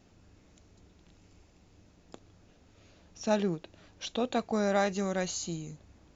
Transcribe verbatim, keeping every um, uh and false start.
салют что такое радио россии